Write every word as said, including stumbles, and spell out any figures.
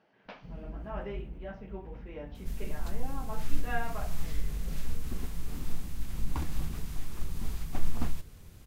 Alamak, nowadays you ask me go buffet and cheesecake, ah, yeah, must eat, uh, but